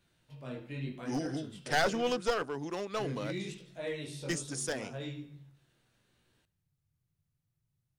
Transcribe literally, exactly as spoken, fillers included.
by pretty painters. Who, who, casual observer who don't know much, it's the same.